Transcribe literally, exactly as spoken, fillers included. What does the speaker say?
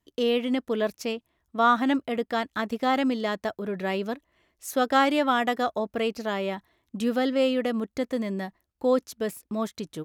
ഏഴിന് പുലർച്ചെ വാഹനം എടുക്കാൻ അധികാരമില്ലാത്ത ഒരു ഡ്രൈവർ സ്വകാര്യ വാടക ഓപ്പറേറ്ററായ ഡ്യുവൽവേയുടെ മുറ്റത്ത് നിന്ന് കോച്ച് ബസ് മോഷ്ടിച്ചു.